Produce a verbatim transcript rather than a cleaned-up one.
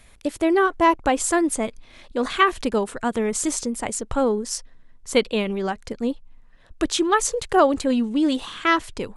If they're not back by sunset, you'll have to go for other assistance, I suppose," said Anne reluctantly. "But you mustn't go until you really have to.